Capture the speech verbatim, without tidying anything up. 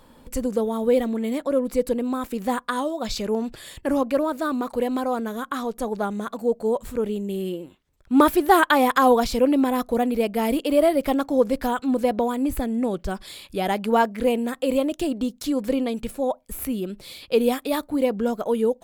thutha wa wira munene uri rutitwo ni mabitha a Gaceru na ruhonge rwa thama kuria maronaga ahota guthama guku bururi-ini. Mabitha aya a Gaceru ni marakuranire ngari iria irerikana kuhuthika muthemba wa Nissan Note ya rangi wa grey na iria ni K D Q three ninety-four C iria yakuire blogger uyu